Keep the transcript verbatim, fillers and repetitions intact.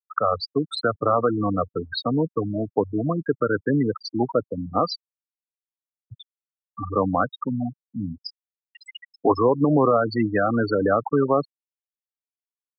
подкасту все правильно написано, тому подумайте перед тим, як слухати нас в громадському місці. У жодному разі я не залякую вас